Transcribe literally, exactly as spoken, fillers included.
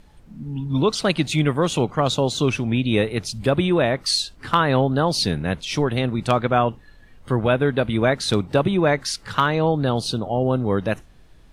looks like it's universal across all social media. It's W X Kyle Nelson. That's shorthand we talk about for weather, W X. So W X Kyle Nelson, all one word. That's